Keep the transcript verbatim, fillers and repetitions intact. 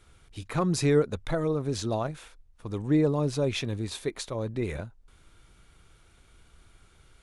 He comes here at the peril of his life for the realization of his fixed idea.